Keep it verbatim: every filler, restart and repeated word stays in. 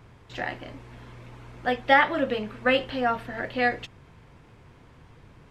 dragon. Like, that would have been great payoff for her character.